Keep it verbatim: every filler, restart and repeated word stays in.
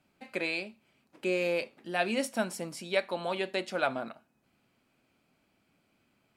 cree que la vida es tan sencilla como yo te echo la mano.